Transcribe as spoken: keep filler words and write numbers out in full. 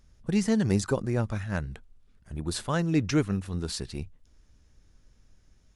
But his enemies got the upper hand, and he was finally driven from the city.